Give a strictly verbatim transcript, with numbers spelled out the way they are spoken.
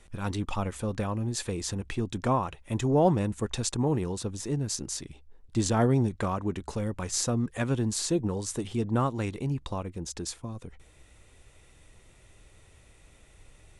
And Antipater fell down on his face and appealed to God and to all men for testimonials of his innocency, desiring that God would declare by some evident signals that he had not laid any plot against his father.